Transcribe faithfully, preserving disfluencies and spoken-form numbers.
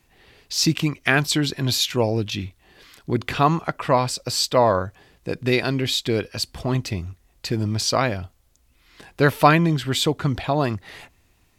seeking answers in astrology, would come across a star that they understood as pointing to the Messiah. Their findings were so compelling